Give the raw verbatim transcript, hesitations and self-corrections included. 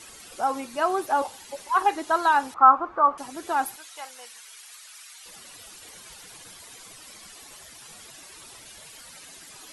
او يتجوز، او واحد يطلع خطيبته او صاحبته على السوشيال ميديا.